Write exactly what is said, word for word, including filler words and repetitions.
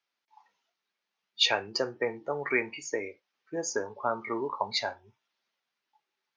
ฉันจำเป็นต้องเรียนพิเศษเพื่อเสริมความรู้ของฉัน